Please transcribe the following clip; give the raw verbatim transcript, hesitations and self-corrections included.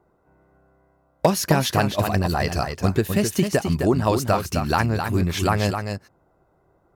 Oskar stand auf einer Leiter und befestigte am Wohnhausdach die lange grüne Schlange,